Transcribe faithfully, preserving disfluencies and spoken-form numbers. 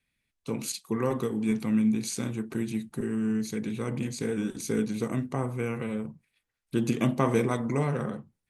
ton psychologue ou bien ton médecin, je peux dire que c'est déjà bien, c'est, c'est déjà un pas vers, euh, je dis un pas vers la gloire. euh.